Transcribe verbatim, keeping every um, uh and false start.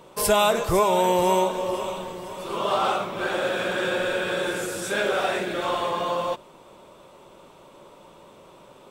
سرکن تو هم مثل